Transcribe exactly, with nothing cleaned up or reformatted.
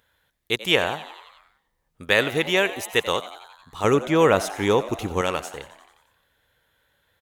এতিয়া বেলভেডিয়াৰ ইষ্টেটত ভাৰতীয় ৰাষ্ট্ৰীয় পুথিভঁৰাল আছে।